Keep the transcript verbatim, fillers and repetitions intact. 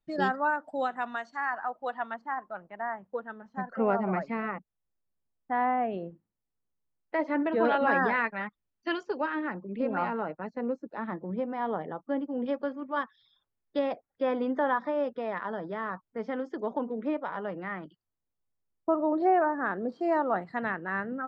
ชื่อร้านว่าครัวธรรมชาติเอาครัวธรรมชาติก่อนก็ได้ครัวธรรมชาติก็ครัวธรรมอร่อยชาติใช่แต่ฉันเป็นเยคนอร่อยอะมากยากนะฉันรู้สึกว่าอาหารกรุงเทพไม่จริงเหรออร่อยปะฉันรู้สึกอาหารกรุงเทพไม่อร่อยแล้วเพื่อนที่กรุงเทพก็พูดว่าแกแกลิ้นจระเข้แกอะอร่อยยากแต่ฉันรู้สึกว่าคนกรุงเทพอะอร่อยง่ายคนกรุงเทพอาหารไม่ใช่อร่อยขนาดนั้น